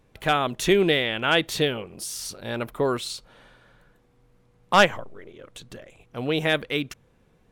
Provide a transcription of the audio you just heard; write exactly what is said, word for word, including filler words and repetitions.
com, TuneIn, iTunes, and, of course, iHeartRadio today. And we have a